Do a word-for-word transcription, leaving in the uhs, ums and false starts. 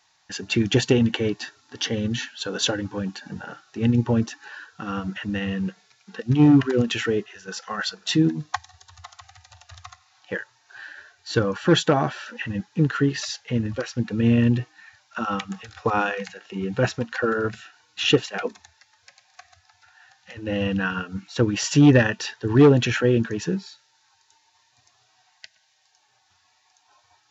sub two just to indicate the change, so the starting point and the, the ending point. Um, and then the new real interest rate is this R sub two here. So first off, an increase in investment demand um, implies that the investment curve shifts out. And then, um, so we see that the real interest rate increases.